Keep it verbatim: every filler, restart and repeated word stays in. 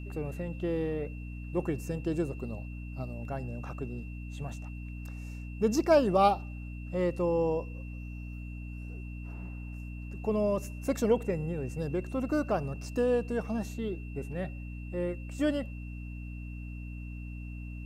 その線形独立線形従属のあの概念を確認しました。で次回は、えー、とこのセクション ろくてんに のですねベクトル空間の規定という話ですね。えー、非常に